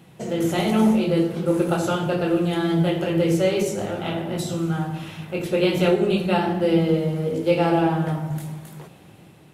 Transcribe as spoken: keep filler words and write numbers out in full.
Del Seno y de lo que pasó en Cataluña en el treinta y seis eh, es una experiencia única de llegar a